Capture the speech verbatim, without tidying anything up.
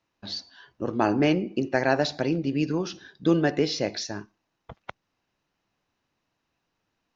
Normalment integrades per individus d'un mateix sexe.